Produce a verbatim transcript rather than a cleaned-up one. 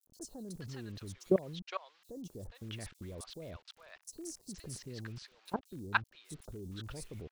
Lieutenant of Marines was John, then Jeffrey must be elsewhere. Since his concealment at the inn was clearly impossible.